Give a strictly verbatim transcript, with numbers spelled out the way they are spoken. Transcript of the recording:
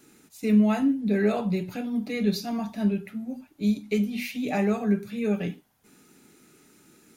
Ces moines, de l'ordre des Prémontés de Saint-Martin de Tours, y édifient alors le prieuré.